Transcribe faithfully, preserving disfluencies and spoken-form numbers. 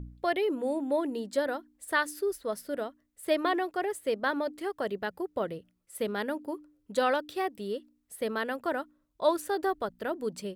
ପରେ ମୁଁ ମୋ ନିଜର ଶାଶୁ ଶ୍ୱଶୁର ସେମାନଙ୍କର ସେବା ମଧ୍ୟ କରିବାକୁ ପଡ଼େ, ସେମାନଙ୍କୁ ଜଳଖିଆ ଦିଏ, ସେମାନଙ୍କର ଔଷଧପତ୍ର ବୁଝେ ।